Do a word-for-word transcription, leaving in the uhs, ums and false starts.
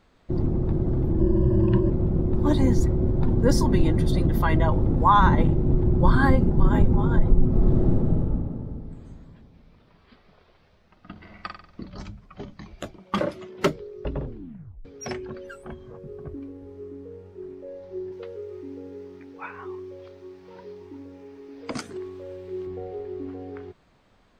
What is it? This will be interesting to find out why. Why, why, why? Wow.